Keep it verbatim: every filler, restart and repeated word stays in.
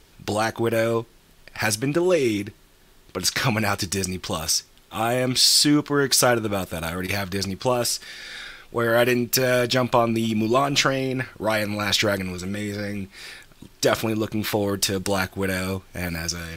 Black Widow has been delayed, but it's coming out to Disney Plus. I am super excited about that. I already have Disney Plus, where I didn't uh, jump on the Mulan train. Raya and the Last Dragon was amazing. Definitely looking forward to Black Widow, and as a